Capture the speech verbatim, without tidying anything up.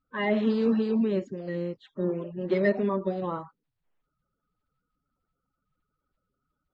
Ah, é rio, rio mesmo, né? Tipo, ninguém vai tomar banho lá.